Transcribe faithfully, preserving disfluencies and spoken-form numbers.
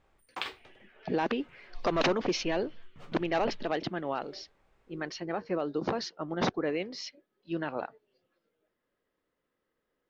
L'avi, com a bon oficial, dominava els treballs manuals i m'ensenyava a fer baldufes amb un escuradents i un aglà.